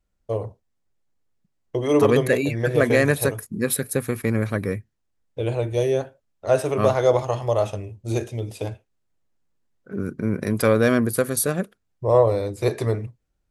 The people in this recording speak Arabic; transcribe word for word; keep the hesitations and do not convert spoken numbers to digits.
اه. وبيقولوا طب برضو انت إن ايه المنيا الرحلة فيها الجاية، نفسك بحيرة. نفسك تسافر فين الرحلة الجاية؟ الرحلة الجاية عايز أسافر بقى اه. حاجة بحر أحمر عشان زهقت من الساحل. ال- انت دايما بتسافر الساحل؟ اه يعني زهقت منه.